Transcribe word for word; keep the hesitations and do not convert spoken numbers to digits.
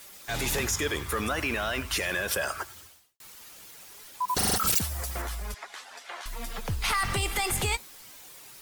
Happy Thanksgiving from ninety-nine Ken F M. Happy Thanksgiving.